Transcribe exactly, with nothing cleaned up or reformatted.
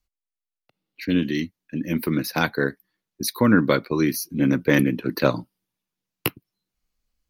Trinity, an infamous hacker, is cornered by police in an abandoned hotel.